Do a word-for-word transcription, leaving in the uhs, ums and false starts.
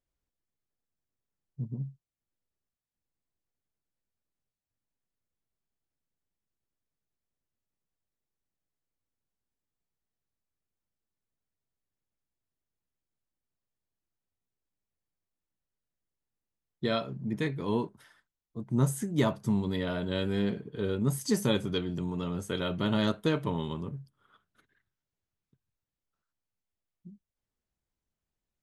Hı hı. Ya bir dakika o, o nasıl yaptın bunu yani? Hani e, nasıl cesaret edebildin buna mesela? Ben hayatta yapamam onu.